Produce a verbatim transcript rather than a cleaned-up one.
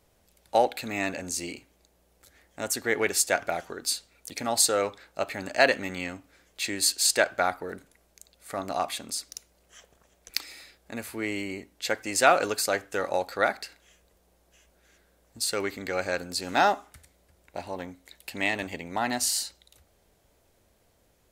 Alt, Command, and Z. And that's a great way to step backwards. You can also, up here in the Edit menu, choose Step Backward from the options. And if we check these out, it looks like they're all correct. And so we can go ahead and zoom out by holding Command and hitting minus.